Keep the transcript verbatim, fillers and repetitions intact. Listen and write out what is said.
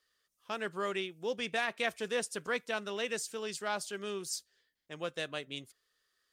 Hunter Brody. We'll be back after this to break down the latest Phillies roster moves and what that might mean.